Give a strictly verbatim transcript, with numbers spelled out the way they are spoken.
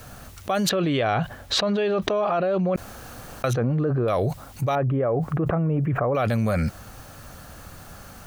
पान्चलिया सन्जय दत्त आरो मनिराजों लोगोआव बागियाव दुथांनि बिफाव लादोंमोन।